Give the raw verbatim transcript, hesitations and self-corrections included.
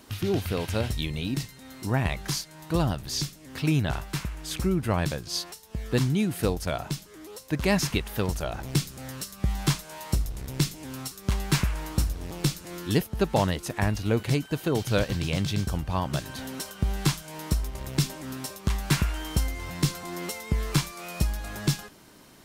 fuel filter, you need rags, gloves, cleaner, screwdrivers, the new filter, the gasket filter. Lift the bonnet and locate the filter in the engine compartment.